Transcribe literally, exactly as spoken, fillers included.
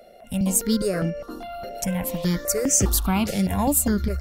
in this video. Do not forget to subscribe and also click